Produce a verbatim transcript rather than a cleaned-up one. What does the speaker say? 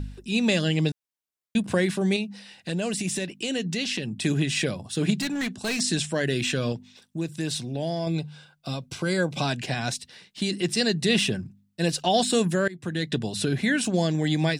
emailing him and you pray for me. And notice he said, in addition to his show. So he didn't replace his Friday show with this long uh, prayer podcast. He, it's in addition, and it's also very predictable. So here's one where you might